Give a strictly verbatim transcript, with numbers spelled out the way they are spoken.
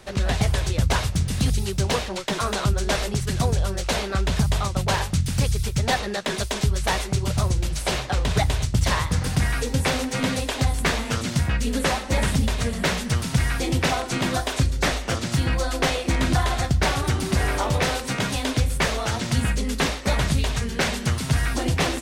And there ever be about. You've been, you've been working, working on the, on the love, and he's been only, only playing on the cuff all the while. Take a, take another, another look into his eyes, and you will only see a reptile. It was only late last night. He was out there sleeping. Then he called you up to check what you were waiting by the phone. All the world's a candy store. He's been trick or treating. When it comes